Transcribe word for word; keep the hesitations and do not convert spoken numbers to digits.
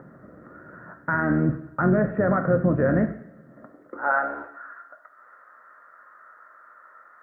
And I'm going to share my personal journey. And